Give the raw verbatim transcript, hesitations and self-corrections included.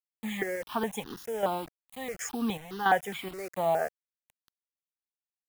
是它的景色最出名的就是那个